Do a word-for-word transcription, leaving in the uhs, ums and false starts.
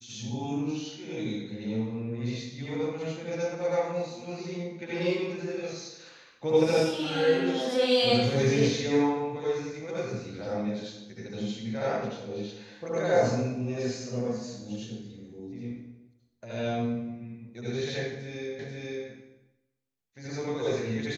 juros que queriam isto e outro, mas depois até pagavam um segurozinho pequenino, contratantes, mas depois enchiam coisas e coisas, e realmente tentamos explicar, mas depois, por acaso, nesse trabalho de seguros que eu tive o último, um, eu deixei de, de fazer uma coisa, que